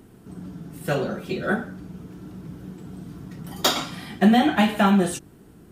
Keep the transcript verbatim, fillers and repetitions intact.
filler here. And then I found this